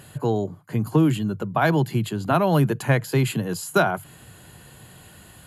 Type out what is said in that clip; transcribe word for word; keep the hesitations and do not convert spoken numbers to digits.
conclusion that the Bible teaches not only that taxation is theft,